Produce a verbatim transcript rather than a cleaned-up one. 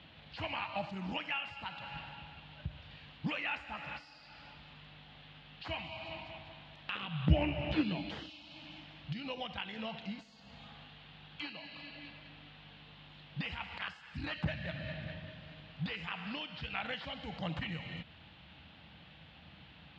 Some are of a royal status. Royal status. Some are born Enoch. Do you know what an Enoch is? Enoch. They have castrated them. They have no generation to continue.